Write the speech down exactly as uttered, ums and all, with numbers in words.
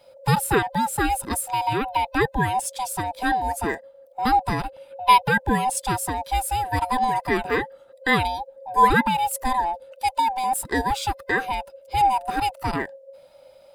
तर sample size असलेल्या data पॉइंट्सची संख्या मोजा, नंतर डेटा पॉइंट्सच्या संख्येचे वर्गमूळ काढा आणि गोळाबेरीज करून किती बिन्स आवश्यक आहेत हे निर्धारित करा.